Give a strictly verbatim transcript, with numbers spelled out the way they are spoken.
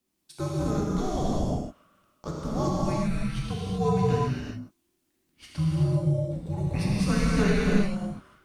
したのだと、あとはこういう人コアみたいな、人の心こそさみたいな